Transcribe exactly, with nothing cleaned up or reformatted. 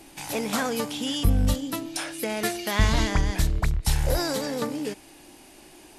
and how you keep me satisfied. Ooh, yeah.